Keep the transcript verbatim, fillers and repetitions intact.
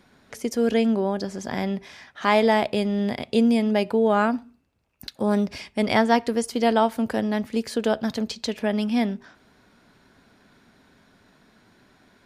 Ringo, das ist ein Heiler in Indien bei Goa. Und wenn er sagt, du wirst wieder laufen können, dann fliegst du dort nach dem Teacher Training hin.